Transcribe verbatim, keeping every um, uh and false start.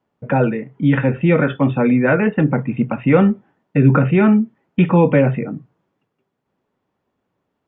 alcalde y ejerció responsabilidades en participación, educación y cooperación.